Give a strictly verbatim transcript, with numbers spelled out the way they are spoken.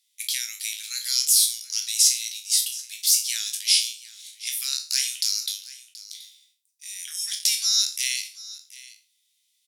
È chiaro che il ragazzo ha dei seri disturbi psichiatrici e va aiutato. Eh, l'ultima è